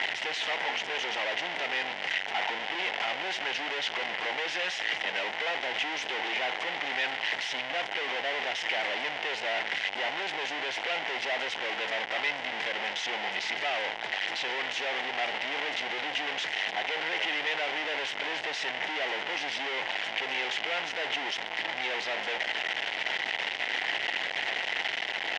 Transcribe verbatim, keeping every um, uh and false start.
Aquestes fa pocs mesos a l'Ajuntament a complir amb les mesures compromeses en el pla d'ajust d'obligat compliment signat pel govern d'Esquerra i Entesa i amb les mesures plantejades pel Departament d'Intervenció Municipal. Segons Jordi Martí, regidor de Junts, aquest requeriment arriba després de sentir a l'oposició que ni els plans d'ajust ni els advertiments